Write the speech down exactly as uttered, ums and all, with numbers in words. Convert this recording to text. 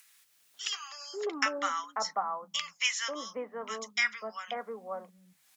He moved about, about invisible, invisible, but everyone, but everyone